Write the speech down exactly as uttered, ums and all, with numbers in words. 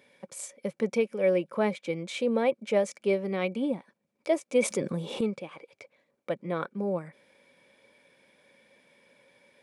If particularly questioned, she might just give an idea, just distantly hint at it, but not more.